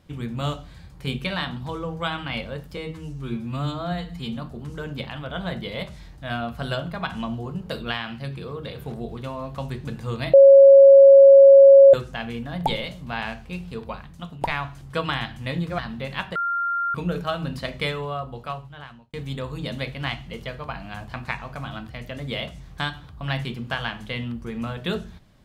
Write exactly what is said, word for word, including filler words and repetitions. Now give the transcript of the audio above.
Dreamer. Thì cái làm hologram này ở trên Dreamer ấy, thì nó cũng đơn giản và rất là dễ. à, Phần lớn các bạn mà muốn tự làm theo kiểu để phục vụ cho công việc bình thường ấy được, tại vì nó dễ và cái hiệu quả nó cũng cao. Cơ mà nếu như các bạn trên app cũng được thôi, mình sẽ kêu Bồ Câu nó làm một cái video hướng dẫn về cái này để cho các bạn tham khảo, các bạn làm theo cho nó dễ ha. Hôm nay thì chúng ta làm trên Dreamer trước.